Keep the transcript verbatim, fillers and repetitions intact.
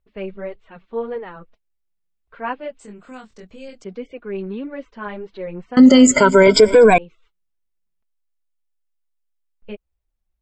favorites have fallen out. Kravitz and Kraft appeared to disagree numerous times during Sunday's coverage of the race.